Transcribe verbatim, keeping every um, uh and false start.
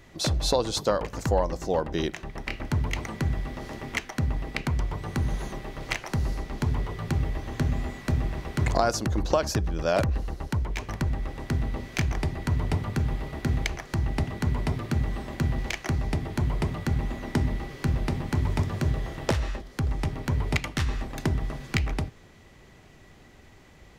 So I'll just start with the four on the floor beat. I'll add some complexity to that.